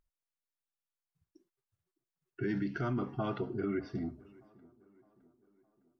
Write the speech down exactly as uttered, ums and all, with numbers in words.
They become a part of everything.